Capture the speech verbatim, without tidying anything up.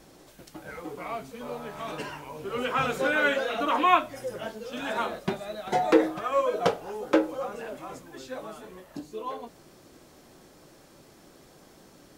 تعال شيلوا لي حالة شيلوا لي حالة سريعي عبد الرحمن شيل لي حالة